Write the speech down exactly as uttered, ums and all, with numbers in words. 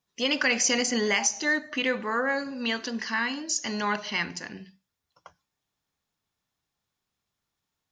Tiene conexiones en Leicester, Peterborough, Milton Keynes y Northampton.